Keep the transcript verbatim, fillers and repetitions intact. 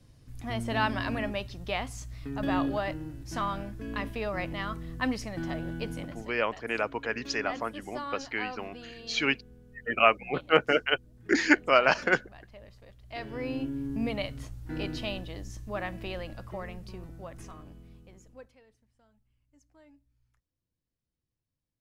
And I said, I'm, I'm going to make you guess about what song I feel right now. I'm just going to tell you, it's Innocent. Vous pouvez entraîner l'apocalypse et la fin du monde parce qu'ils ont surutilisé les dragons. Voilà. Every minute it changes what I'm feeling according to what song is what Taylor Swift song is playing.